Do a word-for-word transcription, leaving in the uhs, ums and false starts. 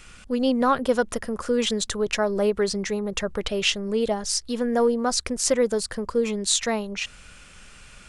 We need not give up the conclusions to which our labors in dream interpretation lead us, even though we must consider those conclusions strange.